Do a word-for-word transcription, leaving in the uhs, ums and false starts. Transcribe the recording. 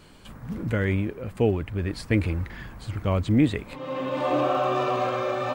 very forward with its thinking as regards music.